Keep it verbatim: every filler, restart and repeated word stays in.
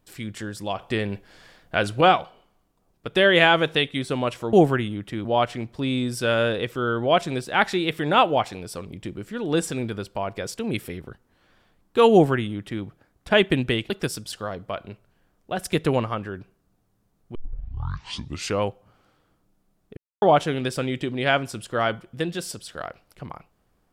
futures locked in as well. But there you have it. Thank you so much for over to YouTube watching. Please, uh, if you're watching this, actually, if you're not watching this on YouTube, if you're listening to this podcast, do me a favor. Go over to YouTube, type in Bacon, click the subscribe button. Let's get to one hundred with the show. If you're watching this on YouTube and you haven't subscribed, then just subscribe. Come on.